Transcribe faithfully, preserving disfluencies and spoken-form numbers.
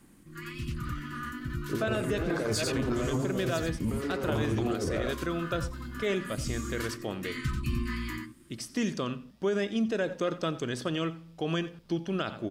para diagnosticar el número de enfermedades a través de una serie de preguntas que el paciente responde. Ixtilton puede interactuar tanto en español como en tutunacu,